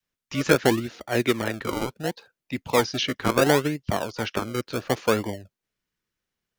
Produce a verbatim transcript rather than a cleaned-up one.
Dieser verlief allgemein geordnet, die preußische Kavallerie war außerstande zur Verfolgung.